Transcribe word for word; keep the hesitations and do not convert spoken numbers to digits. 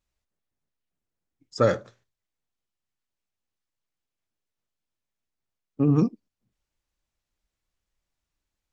Certo. Uhum.